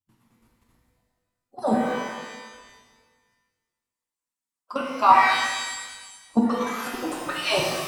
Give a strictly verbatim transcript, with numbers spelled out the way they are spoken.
어, 그러니까. 어, 그- 그게